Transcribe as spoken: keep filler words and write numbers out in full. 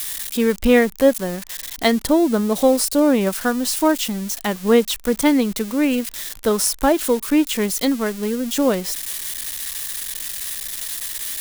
He repaired thither, and told them the whole story of her misfortunes, at which, pretending to grieve, those spiteful creatures inwardly rejoiced.